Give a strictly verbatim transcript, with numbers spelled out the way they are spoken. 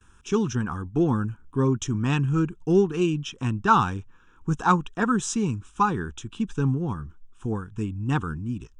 Children are born, grow to manhood, old age, and die without ever seeing fire to keep them warm, for they never need it.